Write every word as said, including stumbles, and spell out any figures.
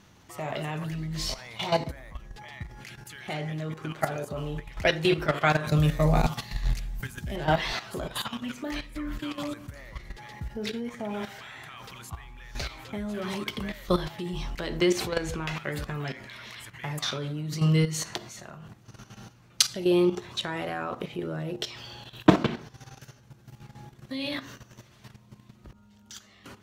and I've used had had no poop product on me, or the deep curl product on me for a while, and I love how it makes my hair feel. It feels really soft and light and fluffy. But this was my first time like actually using this, so again, try it out if you like. But yeah,